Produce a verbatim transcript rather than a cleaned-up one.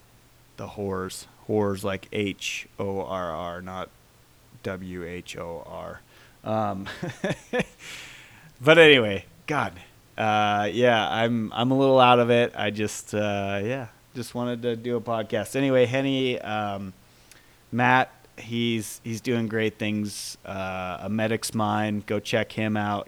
the whores. Whores like H O R R, not W H O R. Um, but anyway, God, uh, yeah, I'm I'm a little out of it. I just, uh, yeah, just wanted to do a podcast. Anyway, Henny, um, Matt, he's he's doing great things. Uh, A Medic's Mind, go check him out.